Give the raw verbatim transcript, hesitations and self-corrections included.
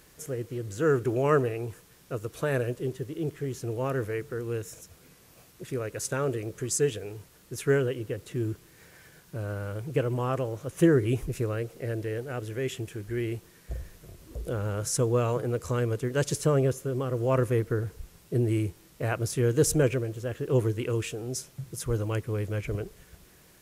translate the observed warming of the planet into the increase in water vapor with, if you like, astounding precision. It's rare that you get to uh, get a model, a theory, if you like, and an observation to agree uh, so well in the climate. That's just telling us the amount of water vapor in the atmosphere. This measurement is actually over the oceans. That's where the microwave measurement